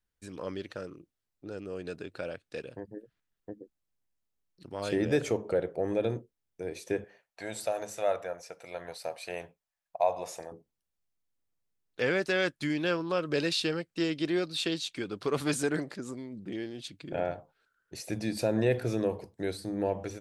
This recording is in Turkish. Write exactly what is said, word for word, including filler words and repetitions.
Bizim Amerikan'ın oynadığı karaktere. Hı hı. Hı hı. Vay Şeyi de be. çok garip. Onların e, işte düğün sahnesi vardı yanlış hatırlamıyorsam şeyin ablasının. Evet evet, düğüne onlar beleş yemek diye giriyordu, şey çıkıyordu. Profesörün kızının düğünü çıkıyordu. Ha. İşte diyor, sen niye kızını okutmuyorsun muhabbeti